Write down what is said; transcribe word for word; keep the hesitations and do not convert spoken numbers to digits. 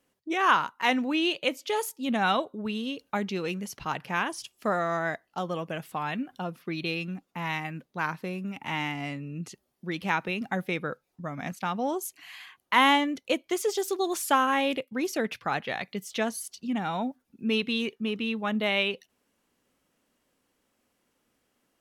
Yeah. And we, it's just, you know, we are doing this podcast for a little bit of fun of reading and laughing and recapping our favorite romance novels. And it this is just a little side research project. It's just, you know, maybe maybe one day